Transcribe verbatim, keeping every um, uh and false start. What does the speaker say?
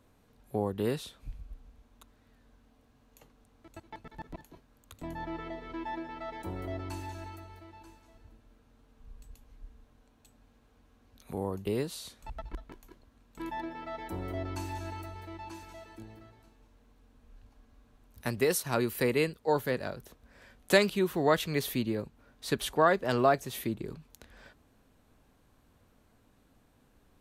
or this. Or this. And this how you fade in or fade out. Thank you for watching this video. Subscribe and like this video.